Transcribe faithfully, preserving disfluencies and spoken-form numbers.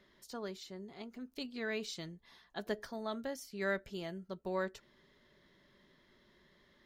installation and configuration of the Columbus European Laboratory.